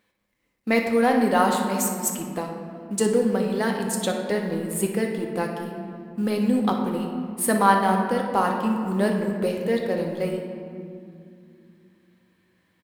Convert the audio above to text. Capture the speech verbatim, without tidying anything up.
ਮੈਂ ਥੋੜ੍ਹਾ ਨਿਰਾਸ਼ ਮਹਿਸੂਸ ਕੀਤਾ ਜਦੋਂ ਮਹਿਲਾ ਇੰਸਟ੍ਰਕਟਰ ਨੇ ਜ਼ਿਕਰ ਕੀਤਾ ਕਿ ਮੈਨੂੰ ਆਪਣੇ ਸਮਾਨਾਂਤਰ ਪਾਰਕਿੰਗ ਹੁਨਰ ਨੂੰ ਬਿਹਤਰ ਕਰਨ ਲਈ